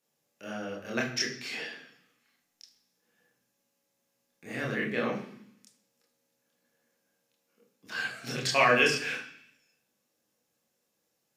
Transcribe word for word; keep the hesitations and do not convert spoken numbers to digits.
uh, electric. Yeah, there you go. The TARDIS.